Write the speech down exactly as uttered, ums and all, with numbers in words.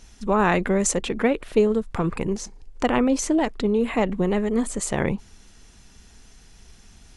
This is why I grow such a great field of pumpkins, that I may select a new head whenever necessary.